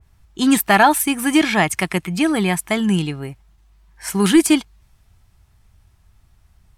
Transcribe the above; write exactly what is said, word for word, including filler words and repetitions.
и не старался их задержать, как это делали остальные львы. Служитель